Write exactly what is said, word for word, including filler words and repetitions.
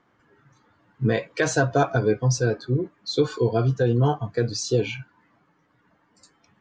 Mais Cassapa avait pensé à tout, sauf au ravitaillement en cas de siège.